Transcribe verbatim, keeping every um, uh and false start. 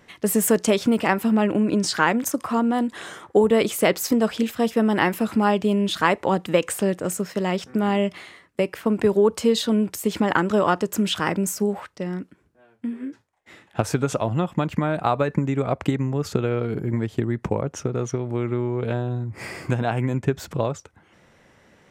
Das ist so eine Technik, einfach mal um ins Schreiben zu kommen. Oder ich selbst finde auch hilfreich, wenn man einfach mal den Schreibort wechselt. Also vielleicht mal weg vom Bürotisch und sich mal andere Orte zum Schreiben sucht. Ja. Mhm. Hast du das auch noch manchmal, Arbeiten, die du abgeben musst oder irgendwelche Reports oder so, wo du äh, deine eigenen Tipps brauchst?